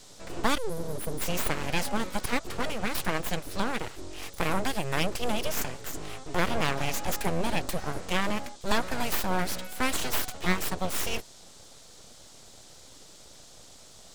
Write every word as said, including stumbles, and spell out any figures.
Buttery from Seaside is one of the top twenty restaurants in Florida. Founded in nineteen eighty-six, Buttonelli's is committed to organic, locally sourced, freshest possible seafood.